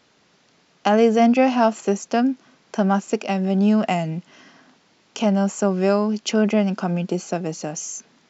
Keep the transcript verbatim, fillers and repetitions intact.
Alexandra Health System Temasek Avenue and Canossaville Children and Community Services